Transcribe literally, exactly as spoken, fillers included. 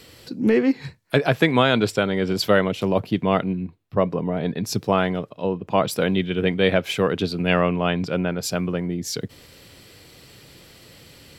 maybe? I, I think my understanding is it's very much a Lockheed Martin problem, right? In, in supplying all, all the parts that are needed. I think they have shortages in their own lines and then assembling these.